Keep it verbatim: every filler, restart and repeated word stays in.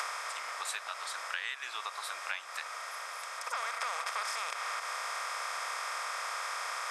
time você tá torcendo pra eles ou tá torcendo pra Inter? Não, então, tipo assim...